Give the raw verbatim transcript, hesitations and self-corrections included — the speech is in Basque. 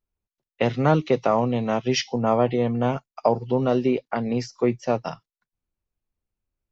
Ernalketa honen arrisku nabariena haurdunaldi anizkoitza da.